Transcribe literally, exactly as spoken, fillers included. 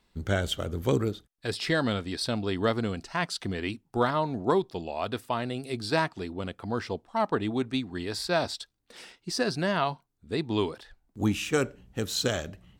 and passed by the voters. As chairman of the Assembly Revenue and Tax Committee, Brown wrote the law defining exactly when a commercial property would be reassessed. He says now they blew it. We should have said